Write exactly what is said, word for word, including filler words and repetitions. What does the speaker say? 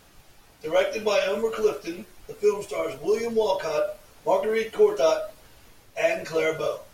Directed by Elmer Clifton, the film stars William Walcott, Marguerite Courtot, and Claire Bow.